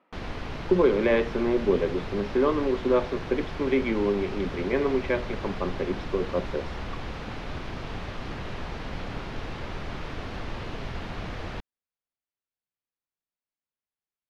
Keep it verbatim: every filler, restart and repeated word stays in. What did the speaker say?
Куба является наиболее густонаселенным государством в Карибском регионе и непременным участником панкарибского процесса.